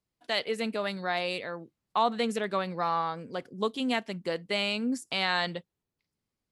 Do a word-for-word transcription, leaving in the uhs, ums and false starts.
that isn't going right or all the things that are going wrong, like looking at the good things and